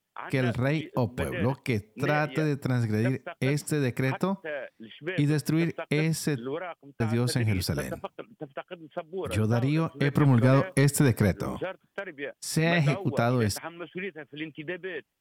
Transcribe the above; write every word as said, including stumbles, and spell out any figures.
que el rey o pueblo que trate de transgredir este decreto y destruir ese de Dios en Jerusalén. Yo, Darío, he promulgado este decreto. Sea ejecutado este